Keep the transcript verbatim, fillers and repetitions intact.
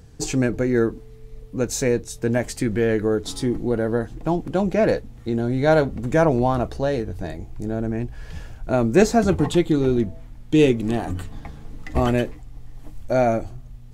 instrument, but you're, let's say it's the neck's too big or it's too whatever, don't don't get it. You know, you gotta you gotta want to play the thing. You know what I mean? Um, this has a particularly big neck on it. Uh,